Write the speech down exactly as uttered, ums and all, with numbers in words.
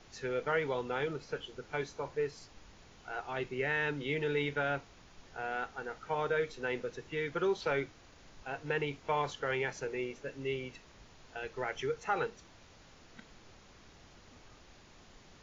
to are very well known, such as the Post Office, uh, I B M, Unilever, uh, and Ocado, to name but a few, but also uh, many fast-growing S M Es that need uh, graduate talent.